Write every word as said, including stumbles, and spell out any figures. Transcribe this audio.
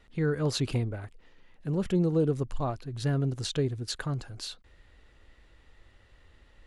Here Elsie came back, and lifting the lid of the pot, examined the state of its contents.